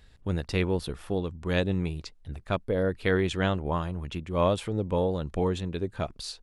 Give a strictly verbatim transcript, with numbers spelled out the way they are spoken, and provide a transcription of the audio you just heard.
when the tables are full of bread and meat, and the cupbearer carries round wine, which he draws from the bowl and pours into the cups.